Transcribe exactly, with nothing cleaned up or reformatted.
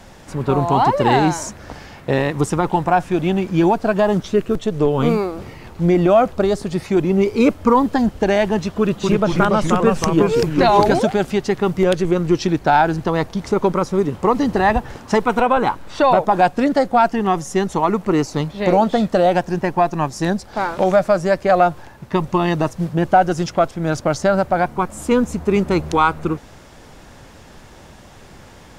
Esse motor um ponto três. É, você vai comprar a Fiorino e outra garantia que eu te dou, hein? Hum. Melhor preço de Fiorino e pronta entrega de Curitiba está na Super Fiat. Então... Porque a Super Fiat é campeã de venda de utilitários, então é aqui que você vai comprar a Fiorino. Pronta entrega, sai para trabalhar. Show. Vai pagar trinta e quatro mil e novecentos, olha o preço, hein? Gente. Pronta entrega, trinta e quatro mil e novecentos. Tá. Ou vai fazer aquela campanha das metade das vinte e quatro primeiras parcelas, vai pagar quatrocentos e trinta e quatro